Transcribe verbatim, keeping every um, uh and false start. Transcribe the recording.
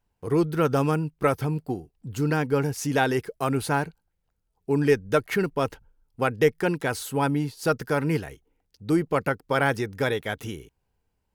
रुद्रदमन प्रथमको जुनागढ शिलालेखअनुसार उनले दक्षिणपथ वा डेक्कनका स्वामी सतकर्नीलाई दुई पटक पराजित गरेका थिए।